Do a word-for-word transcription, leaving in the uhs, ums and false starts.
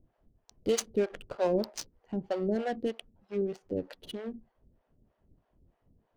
District courts have a limited jurisdiction